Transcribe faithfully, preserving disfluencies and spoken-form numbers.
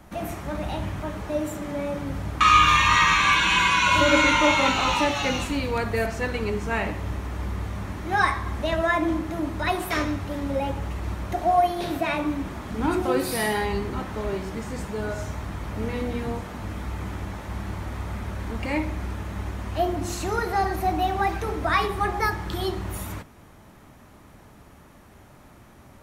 It's for the advertisement. So the people from outside can see what they are selling inside. No, they want to buy something like toys and... Not toys and not toys. This is the menu. Okay? And shoes also they want to buy for the kids.